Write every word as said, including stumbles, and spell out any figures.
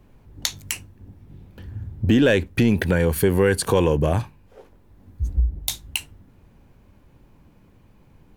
Be like pink na your favorite color, ba?